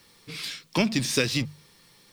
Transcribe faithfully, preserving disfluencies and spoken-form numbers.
Quand il s'agit